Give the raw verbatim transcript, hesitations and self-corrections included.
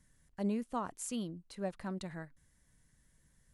A new thought seemed to have come to her.